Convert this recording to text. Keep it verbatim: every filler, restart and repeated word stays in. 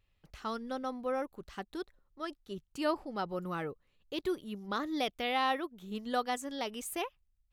আঠাৱন্ন নম্বৰৰ কোঠাটোত মই কেতিয়াও সোমাব নোৱাৰোঁ। এইটো ইমান লেতেৰা আৰু ঘিণ লগা যেন লাগিছে।